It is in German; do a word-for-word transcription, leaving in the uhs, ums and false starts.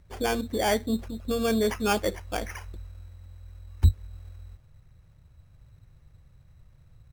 blank die alten Zugnummern des Nordexpress.